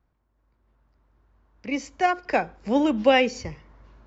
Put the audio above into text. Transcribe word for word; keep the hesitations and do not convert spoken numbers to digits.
приставка в улыбайся